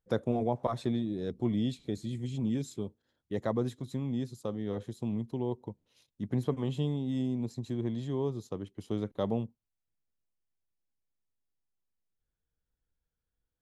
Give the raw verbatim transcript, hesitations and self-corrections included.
tá com alguma parte ele, é, política e se divide nisso e acaba discutindo nisso, sabe? Eu acho isso muito louco. E principalmente em- no sentido religioso, sabe? As pessoas acabam.